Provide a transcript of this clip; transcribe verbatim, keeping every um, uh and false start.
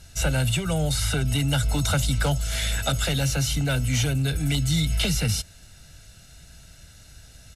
à la violence des narcotrafiquants après l'assassinat du jeune Mehdi Kessassi.